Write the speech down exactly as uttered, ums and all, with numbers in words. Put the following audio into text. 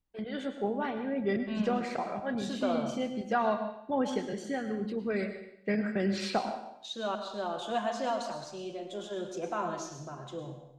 感觉就是国外，因为人比较嗯，少，然后你是去一些的。比较冒险的线路，就会人很少。是啊，是啊，所以还是要小心一点，就是结伴而行吧，就。